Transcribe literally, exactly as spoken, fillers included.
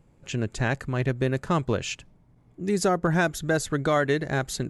such an attack might have been accomplished. These are perhaps best regarded, absent